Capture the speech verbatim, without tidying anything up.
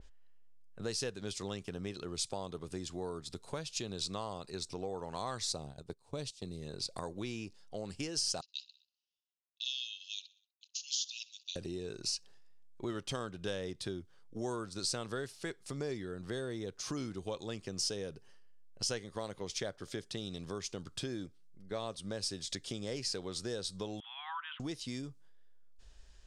And they said that Mister Lincoln immediately responded with these words, "The question is not, is the Lord on our side? The question is, are we on His side?" That is. We return today to words that sound very familiar and very uh, true to what Lincoln said. Second Chronicles chapter fifteen and verse number two, God's message to King Asa was this: "The Lord is with you,